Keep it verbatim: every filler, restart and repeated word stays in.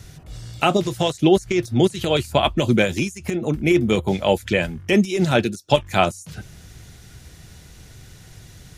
Aber bevor es losgeht, muss ich euch vorab noch über Risiken und Nebenwirkungen aufklären, denn die Inhalte des Podcasts